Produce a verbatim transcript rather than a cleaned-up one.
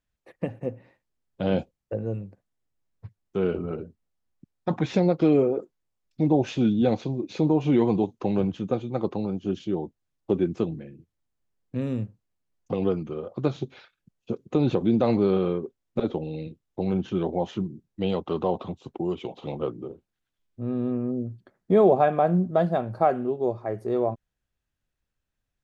哎，承认。对对，它不像那个圣斗士一样，圣圣斗士有很多同人志，但是那个同人志是有特点正美嗯，承认的，啊但是小但是小叮当的那种同人志的话是没有得到藤子不二雄承认的。嗯，因为我还蛮蛮想看，如果海贼王